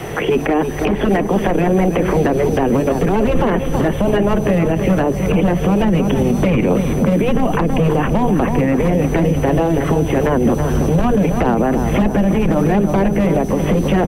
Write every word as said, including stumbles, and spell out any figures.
Es una cosa realmente fundamental. Bueno, pero además, la zona norte de la ciudad es la zona de quinteros. Debido a que las bombas que debían estar instaladas y funcionando no lo estaban, se ha perdido gran parte de la cosecha